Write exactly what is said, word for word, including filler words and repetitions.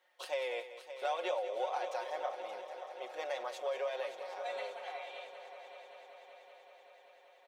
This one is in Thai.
โอเคแล้วเดี๋ยวอาจจะให้แบบมีมีเพื่อนในมาช่วยด้วยอะไรอย่างเงี้ย